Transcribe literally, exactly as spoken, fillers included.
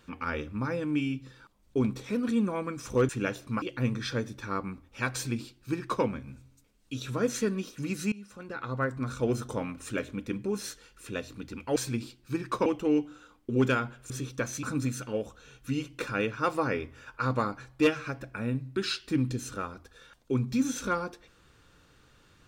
I Miami und Henry Norman Freud vielleicht mal eingeschaltet haben. Herzlich willkommen. Ich weiß ja nicht, wie Sie von der Arbeit nach Hause kommen. Vielleicht mit dem Bus, vielleicht mit dem Auslich, Willkommen oder sich das machen Sie es auch wie Kai Hawaii. Aber der hat ein bestimmtes Rad. Und dieses Rad